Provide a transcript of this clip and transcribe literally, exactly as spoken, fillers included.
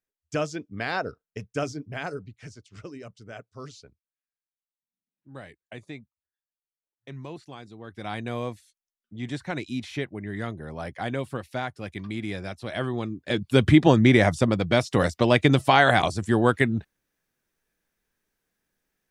doesn't matter. It doesn't matter because it's really up to that person. Right. I think in most lines of work that I know of, you just kind of eat shit when you're younger. Like, I know for a fact, like in media, that's what everyone, the people in media have some of the best stories. But like in the firehouse, if you're working